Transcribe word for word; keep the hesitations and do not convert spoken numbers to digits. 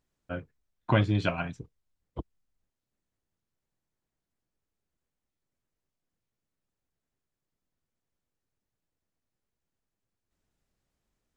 呃关心小孩子。